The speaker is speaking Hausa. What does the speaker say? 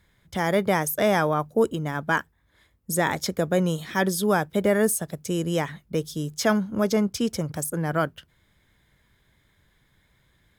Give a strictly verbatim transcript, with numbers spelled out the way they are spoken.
tare da tsayawa ko'ina ba. Za a ci gaba ne har zuwa Federal Secretariat da ke can wajen titin Katsina Road.